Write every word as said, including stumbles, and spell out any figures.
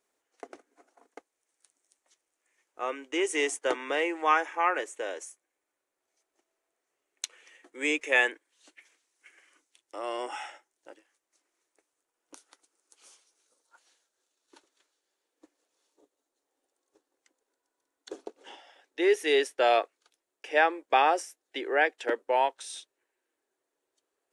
Um, this is the main wire harnesses. We can uh, this is the CAN bus director box.